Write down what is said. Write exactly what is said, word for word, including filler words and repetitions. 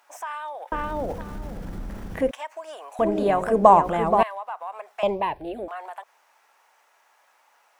เศร้าเศร้าคือแค่ผู้หญิงคนเดียวคือบอกแล้วไงว่าแบบว่ามันเป็นแบบนี้ของมันมาตั้ง